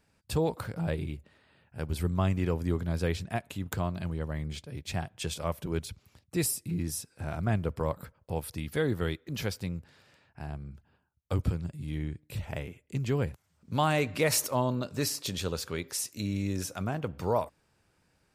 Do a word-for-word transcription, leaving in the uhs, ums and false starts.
talk. I, I was reminded of the organisation at KubeCon, and we arranged a chat just afterwards. This is uh, Amanda Brock of the very, very interesting um, Open U K. Enjoy. My guest on this Chinchilla Squeaks is Amanda Brock.